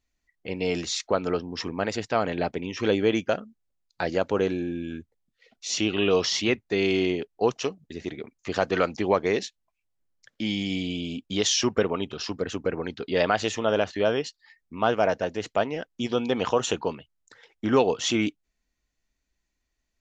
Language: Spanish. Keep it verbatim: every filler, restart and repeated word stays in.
En el, cuando los musulmanes estaban en la península ibérica, allá por el siglo siete ocho, es decir, que fíjate lo antigua que es, y, y es súper bonito, súper, súper bonito. Y además es una de las ciudades más baratas de España y donde mejor se come. Y luego, si